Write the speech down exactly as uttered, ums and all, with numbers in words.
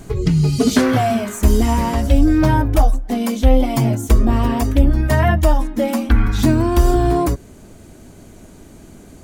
Je laisse la vie m'emporter, je laisse ma plume me porter.